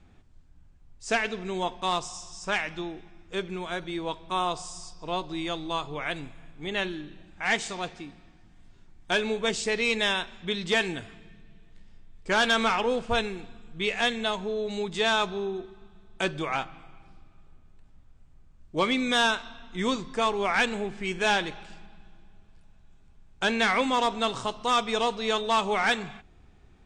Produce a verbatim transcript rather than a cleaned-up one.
سعد بن وقاص سعد ابن أبي وقاص رضي الله عنه من العشرة المبشرين بالجنة، كان معروفا بأنه مجاب الدعاء، ومما يذكر عنه في ذلك أن عمر بن الخطاب رضي الله عنه